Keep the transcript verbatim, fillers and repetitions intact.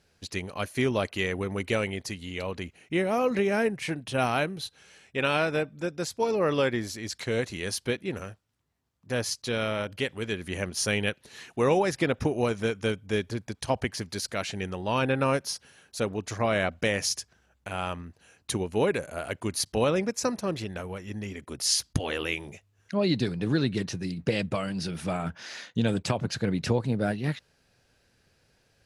I feel like, yeah, when we're going into ye olde, ye olde ancient times, you know, the, the, the spoiler alert is, is courteous, but, you know, just uh, get with it if you haven't seen it. We're always going to put the, the, the, the topics of discussion in the liner notes, so we'll try our best um, to avoid a, a good spoiling, but sometimes you know what, you need a good spoiling. Well, you do, and to really get to the bare bones of, uh, you know, the topics we're going to be talking about, you actually